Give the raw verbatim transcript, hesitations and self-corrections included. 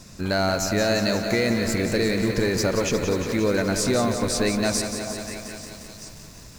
La ciudad de Neuquén, el secretario de Industria y Desarrollo Productivo de la Nación, José Ignacio